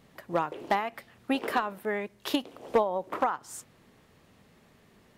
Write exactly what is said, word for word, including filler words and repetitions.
rock back, recover, kick, ball, cross.